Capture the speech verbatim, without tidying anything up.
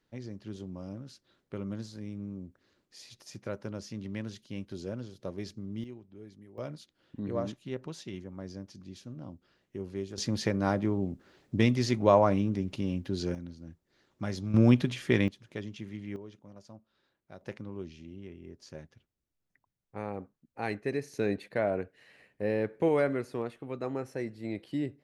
entre os humanos, pelo menos em, se, se tratando assim de menos de quinhentos anos, talvez mil, dois mil anos, uhum. eu acho que é possível, mas antes disso não. Eu vejo assim um cenário bem desigual ainda em quinhentos anos, né? Mas muito diferente do que a gente vive hoje com relação à tecnologia e etcétera. Ah, ah, interessante, cara. É, pô, Emerson, acho que eu vou dar uma saidinha aqui.